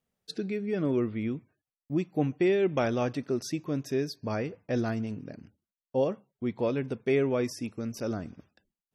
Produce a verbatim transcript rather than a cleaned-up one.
To give you an overview, we compare biological sequences by aligning them, or we call it the pairwise sequence alignment.